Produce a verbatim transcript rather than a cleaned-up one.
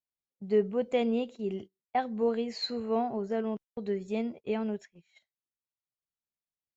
De botanique, il herborise souvent aux alentours de Vienne et en Autriche.